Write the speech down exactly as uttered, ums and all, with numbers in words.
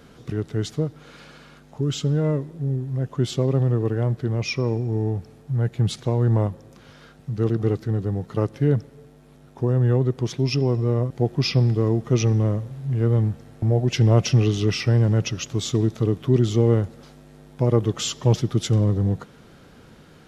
prijateljstva, koju sam ja u nekoj savremenoj varijanti našao u nekim stavima deliberativne demokratije, koja mi je ovde poslužila da pokušam da ukažem na jedan mogući način razrešenja nečeg što se u literaturi zove paradoks konstitucionalne demokratije.